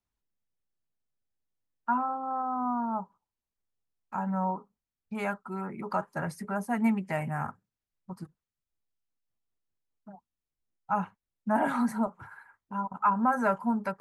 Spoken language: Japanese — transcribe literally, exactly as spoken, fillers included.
ああ、あの、契約よかったらしてくださいね、みたいなこと。あ、なるほど。あ、あ、まずはコンタク